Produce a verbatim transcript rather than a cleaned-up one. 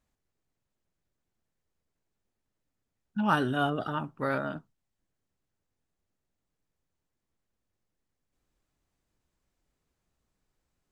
Oh, I love opera.